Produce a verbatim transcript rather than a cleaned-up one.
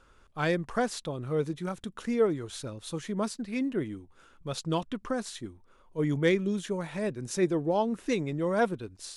I impressed on her that you have to clear yourself, so she mustn't hinder you, must not depress you, or you may lose your head and say the wrong thing in your evidence.